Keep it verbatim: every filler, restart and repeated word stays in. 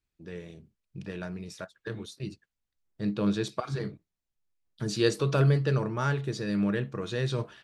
de, de la Administración de Justicia. Entonces, parce, sí es totalmente normal que se demore el proceso,